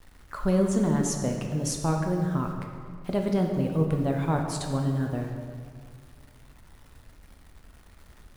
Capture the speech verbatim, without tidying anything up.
Quails and Aspic and the Sparkling Hawk had evidently opened their hearts to one another.